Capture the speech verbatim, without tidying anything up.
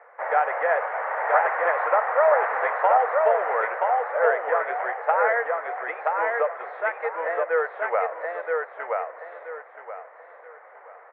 Got to get, got to get it up. Throws as he falls forward. Eric Young is retired. Young is retired. Moves up to second, and there are two outs. And there are two outs.